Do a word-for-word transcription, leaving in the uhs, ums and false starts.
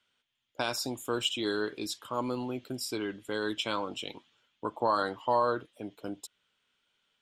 Passing first year is commonly considered very challenging, requiring hard and continuous